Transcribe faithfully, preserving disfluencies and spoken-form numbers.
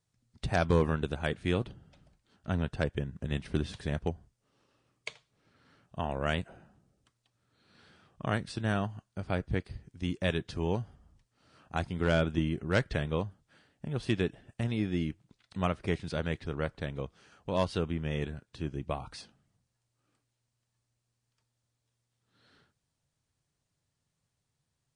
tab over into the height field. I'm going to type in an inch for this example. All right. All right, so now if I pick the edit tool, I can grab the rectangle, and you'll see that any of the modifications I make to the rectangle will also be made to the box.